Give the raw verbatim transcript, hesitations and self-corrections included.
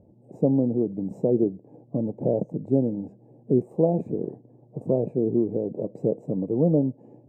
someone who had been sighted on the path to Jennings, a flasher, a flasher who had upset some of the women,